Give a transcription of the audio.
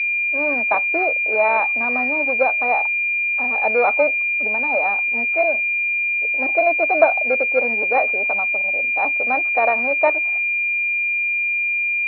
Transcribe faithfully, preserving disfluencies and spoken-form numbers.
Mmm, tapi ya namanya juga kayak, eee, aduh aku gimana ya, mungkin mungkin itu tuh ba dipikirin juga sih sama pemerintah, cuman sekarang ini kan